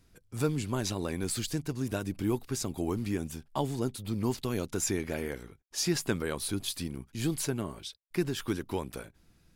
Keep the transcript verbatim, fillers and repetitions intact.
Vamos mais além na sustentabilidade e preocupação com o ambiente ao volante do novo Toyota C H R. Se esse também é o seu destino, junte-se a nós. Cada escolha conta.